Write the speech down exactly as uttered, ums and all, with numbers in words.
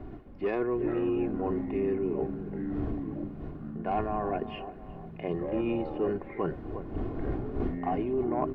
Jeremy Monteiro, Dana Raj, and Lee Sun Fun. Are you not